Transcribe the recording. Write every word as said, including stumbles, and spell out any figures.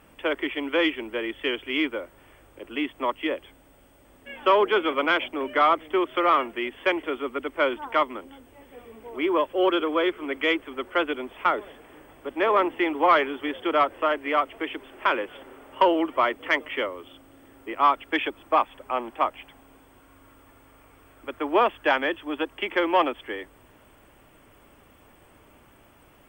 Turkish invasion very seriously either, at least not yet. Soldiers of the National Guard still surround the centres of the deposed government. We were ordered away from the gates of the President's house, but no one seemed worried as we stood outside the Archbishop's palace, holed by tank shells, the Archbishop's bust untouched. But the worst damage was at Kiko Monastery.